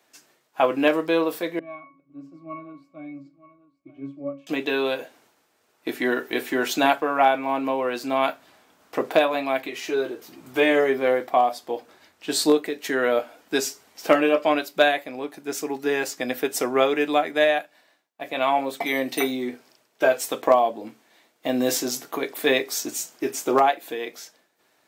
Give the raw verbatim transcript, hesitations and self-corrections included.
I would never be able to figure out. This is one of those things. You just watch me do it. If your if your snapper riding lawnmower is not propelling like it should, it's very very possible. Just look at your uh, this. Turn it up on its back and look at this little disc, and if it's eroded like that, I can almost guarantee you that's the problem. And this is the quick fix. It's it's the right fix.